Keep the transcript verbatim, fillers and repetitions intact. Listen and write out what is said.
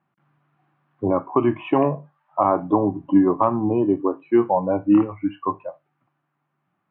La production a donc dû ramener les voitures en navire jusqu'au Cap.